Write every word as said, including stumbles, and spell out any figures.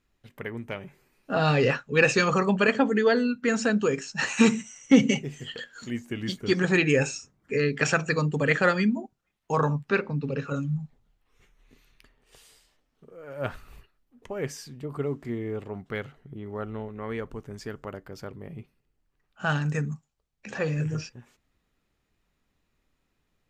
Pues pregúntame. Ah, ya. Hubiera sido mejor con pareja, pero igual piensa en tu ex. Listo, ¿Y listo. qué preferirías? Eh, ¿Casarte con tu pareja ahora mismo o romper con tu pareja ahora mismo? Ah, pues yo creo que romper. Igual no, no había potencial para casarme ahí. Ah, entiendo. Está bien, entonces.